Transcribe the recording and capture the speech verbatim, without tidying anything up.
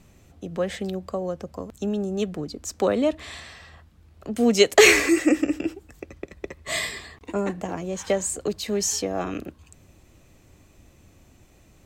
И больше ни у кого такого имени не будет. Спойлер, будет. Да, я сейчас учусь